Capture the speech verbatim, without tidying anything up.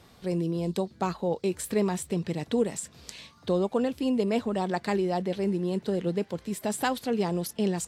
rendimiento bajo extremas temperaturas. Todo con el fin de mejorar la calidad de rendimiento de los deportistas australianos en las